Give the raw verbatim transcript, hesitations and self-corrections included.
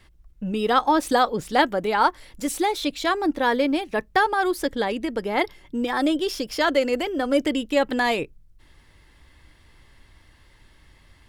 मेरा हौसला उसलै बधेआ जिसलै शिक्षा मंत्रालय ने रट्टा मारू सिखलाई दे बगैर ञ्याणें गी शिक्षा देने दे नमें तरीके अपनाए।